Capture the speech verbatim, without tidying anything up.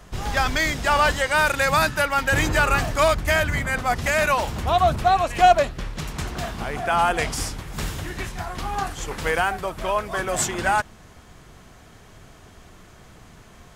Yamin ya va a llegar, levanta el banderín, ya arrancó Kelvin, el vaquero. Vamos, vamos, Kevin. Ahí está Alex, superando con velocidad.